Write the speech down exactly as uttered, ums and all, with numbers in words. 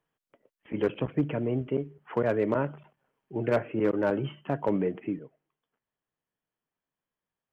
Filosóficamente fue además un racionalista convencido.